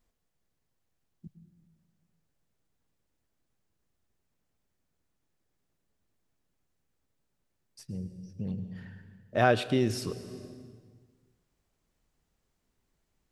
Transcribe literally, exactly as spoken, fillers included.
Sim, sim. É, acho que isso.